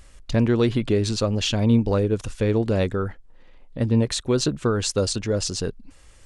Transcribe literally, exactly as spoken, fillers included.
Tenderly he gazes on the shining blade of the fatal dagger, and in exquisite verse thus addresses it.